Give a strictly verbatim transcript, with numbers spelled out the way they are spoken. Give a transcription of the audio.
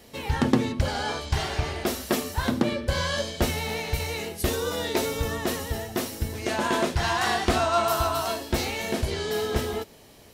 Happy birthday, happy birthday to you. We are